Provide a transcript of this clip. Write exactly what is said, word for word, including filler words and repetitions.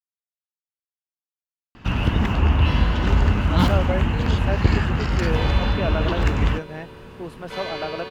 अलग अलग रिलीजन है, तो उसमें सब अलग अलग